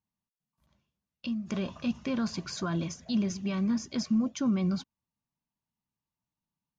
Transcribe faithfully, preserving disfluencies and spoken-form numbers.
Entre heterosexuales y lesbianas es mucho menos.